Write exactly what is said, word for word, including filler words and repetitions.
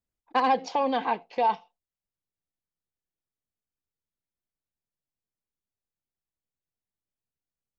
Ah, c'è un H.